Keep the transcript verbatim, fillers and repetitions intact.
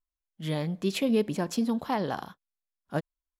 人的确也比较轻松快乐，而